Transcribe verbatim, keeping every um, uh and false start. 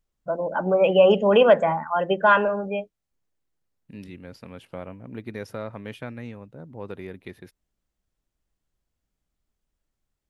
करूँ? अब मुझे यही थोड़ी बचा है, और भी काम है मुझे। जी मैं समझ पा रहा हूँ मैम, लेकिन ऐसा हमेशा नहीं होता है, बहुत रेयर केसेस।